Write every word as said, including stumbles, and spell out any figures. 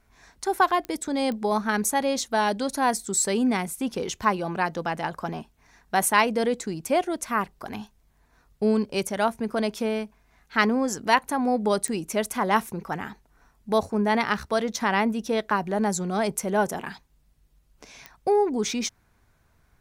تا فقط بتونه با همسرش و دو تا از دوستای نزدیکش پیام رد و بدل کنه و سعی داره توییتر رو ترک کنه. اون اعتراف میکنه که هنوز وقتمو با توییتر تلف میکنم، با خوندن اخبار چرندی که قبلا از اونا اطلاع دارم. اون گوشیش